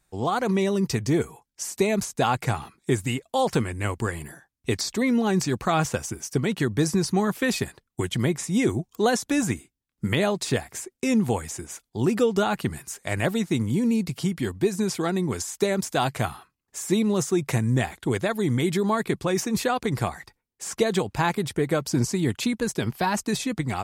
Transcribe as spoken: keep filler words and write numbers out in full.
A lot of mailing to do. Stamps dot com is the ultimate no-brainer. It streamlines your processes to make your business more efficient, which makes you less busy. Mail checks, invoices, legal documents, and everything you need to keep your business running with Stamps dot com. Seamlessly connect with every major marketplace and shopping cart. Schedule package pickups and see your cheapest and fastest shipping options